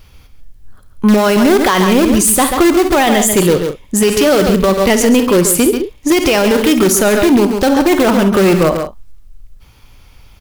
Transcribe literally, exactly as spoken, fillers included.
মই মোৰ কাণেৰে বিশ্বাস কৰিব পৰা নাছিলো যেতিয়া অধিবক্তাজনে কৈছিল যে তেওঁলোকে গোচৰটো মুক্তভাৱে গ্ৰহণ কৰিব।